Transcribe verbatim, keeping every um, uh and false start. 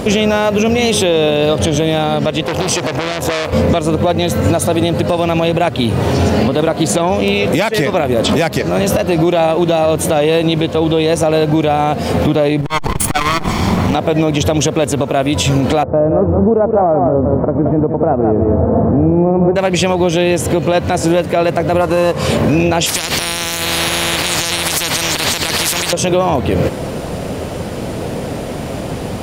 Później na dużo mniejsze obciążenia, bardziej technicznie, co bardzo dokładnie jest nastawieniem typowo na moje braki, bo te braki są i trzeba je poprawiać. Jakie? No niestety góra uda odstaje, niby to udo jest, ale góra tutaj odstaje. Na pewno gdzieś tam muszę plecy poprawić, klatę, no góra cała no, praktycznie do poprawy. No, wydawać mi się mogło, że jest kompletna sylwetka, ale tak naprawdę na świat widocznego okiem.